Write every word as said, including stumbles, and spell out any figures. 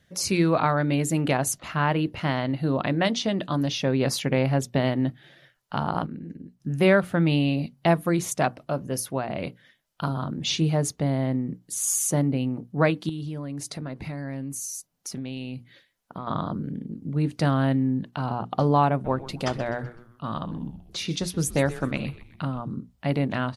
to our amazing guest, Patty Penn, who I mentioned on the show yesterday has been um, there for me every step of this way. Um, she has been sending Reiki healings to my parents, to me. Um, we've done uh, a lot of work together. Um, she just was there for me. Um, I didn't ask